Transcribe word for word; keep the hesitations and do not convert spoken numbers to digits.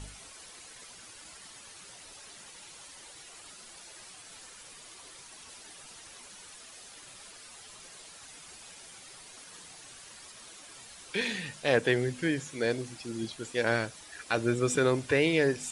É, tem muito isso, né? No sentido de, tipo assim, ah, às vezes você não tem as